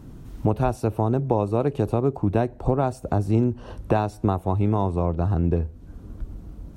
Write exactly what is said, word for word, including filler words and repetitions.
متاسفانه بازار کتاب کودک پر است از این دست مفاهیم آزاردهنده.